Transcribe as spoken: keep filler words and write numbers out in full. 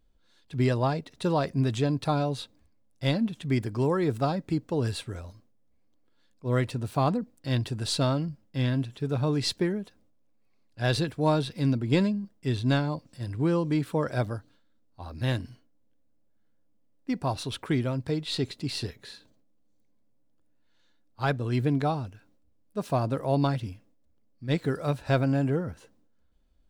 to be a light to lighten the Gentiles, and to be the glory of thy people Israel. Glory to the Father, and to the Son, and to the Holy Spirit, as it was in the beginning, is now, and will be forever. Amen. The Apostles' Creed on page sixty-six. I believe in God, the Father Almighty, maker of heaven and earth,